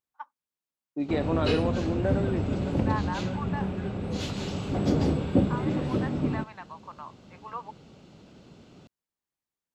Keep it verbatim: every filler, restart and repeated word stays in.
তুই কি এখন আগের মতো গুন্ডা রইলি? না না আমি গুন্ডা আমি তো গুন্ডা ছিলামই না কখনো এগুলো